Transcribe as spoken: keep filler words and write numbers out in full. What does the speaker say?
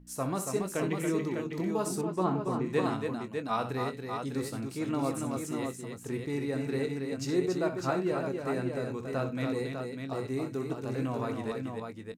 ಸಮಸ್ಯೆ ಕಂಡುಹಿಡಿಯೋದು ತುಂಬಾ ಸುಲಭ ಅನ್ಕೊಂಡಿದ್ದೆ, ಆದ್ರೆ ಇದು ಸಂಕೀರ್ಣವಾದ ಸಮಸ್ಯೆ. ರಿಪೇರಿ ಅಂದ್ರೆ ಜೇಬೆಲ್ಲ ಖಾಲಿ ಆಗುತ್ತೆ ಅಂತ ಗೊತ್ತಾದ್ಮೇಲೆ ಅದೇ ದೊಡ್ಡ ತಲೆನೋವಾಗಿದೆ.